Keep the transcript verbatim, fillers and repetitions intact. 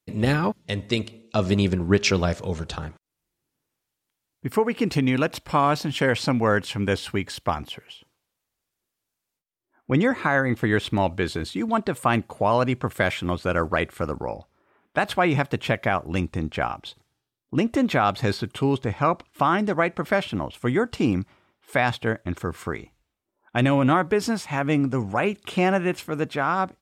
now and think of an even richer life over time. Before we continue, let's pause and share some words from this week's sponsors. When you're hiring for your small business, you want to find quality professionals that are right for the role. That's why you have to check out LinkedIn Jobs. LinkedIn Jobs has the tools to help find the right professionals for your team faster and for free. I know in our business, having the right candidates for the job